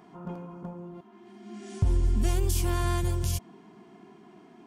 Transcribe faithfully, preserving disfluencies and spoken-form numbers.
Been trying to